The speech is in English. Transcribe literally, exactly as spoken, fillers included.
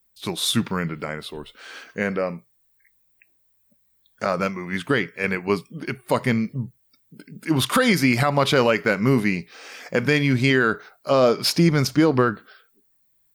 still super into dinosaurs. And um, uh, that movie's great. And it was it fucking, it was crazy how much I like that movie. And then you hear uh, Steven Spielberg